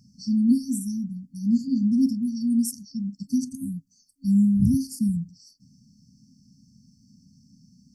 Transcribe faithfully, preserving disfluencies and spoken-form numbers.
حنميها زيادة، يعني احنا عندنا طبيعة هو نسأل حد أكلت ايه؟ الموضوع فين؟